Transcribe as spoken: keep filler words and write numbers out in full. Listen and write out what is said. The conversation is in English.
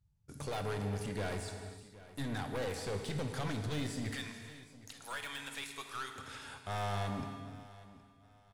collaborating with you guys in that way. So keep them coming, please. You can write them in the Facebook group. Um,